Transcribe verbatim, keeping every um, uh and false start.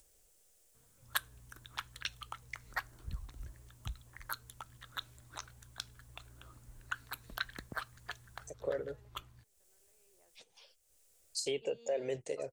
De acuerdo. Sí, totalmente.